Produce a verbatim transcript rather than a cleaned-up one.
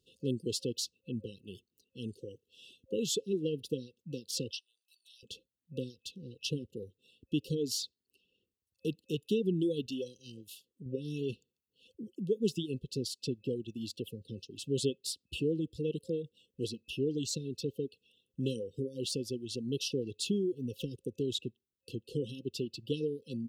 linguistics, and botany, end quote. But I, just, I loved that, that section, that, that uh, chapter, because it, it gave a new idea of why, what was the impetus to go to these different countries? Was it purely political? Was it purely scientific? No. Harari says it was a mixture of the two, and the fact that those could, could cohabitate together, and